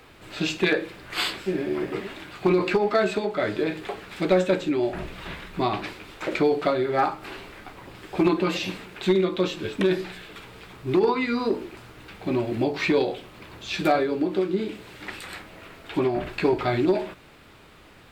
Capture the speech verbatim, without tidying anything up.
そして、えー、この教会総会で私たちの、まあ、教会がこの年次の年ですね、どういうこの目標主題をもとにこの教会の